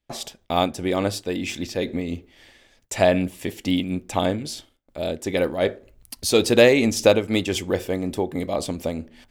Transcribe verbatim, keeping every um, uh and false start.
And to be honest, they usually take me ten, fifteen times uh, to get it right. So today, instead of me just riffing and talking about something,